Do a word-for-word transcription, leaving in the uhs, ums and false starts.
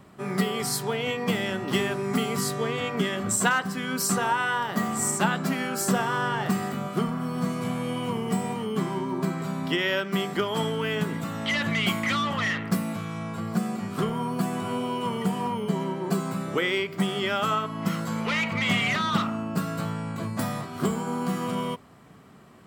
Me swinging, get me swinging, side to side, side to side. Ooh, get me going, get me going. Ooh, wake me up, wake me up.